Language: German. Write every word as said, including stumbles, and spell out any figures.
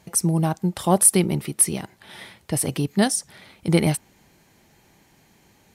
sechs Monaten trotzdem infizieren. Das Ergebnis? In den ersten